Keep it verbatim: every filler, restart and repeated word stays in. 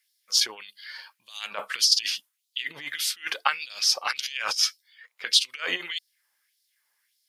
waren da plötzlich irgendwie gefühlt anders. Andreas, kennst du da irgendwie?